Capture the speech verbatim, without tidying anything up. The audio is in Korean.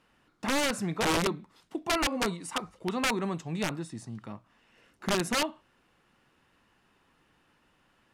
당연하지 않습니까? 이게 폭발나고 막 고장나고 이러면 전기가 안 될 수 있으니까. 그래서